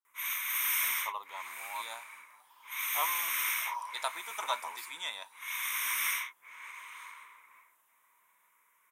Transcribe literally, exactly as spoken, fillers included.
installer gamut. Iya. Um, oh. Ya tapi itu tergantung T V-nya ya.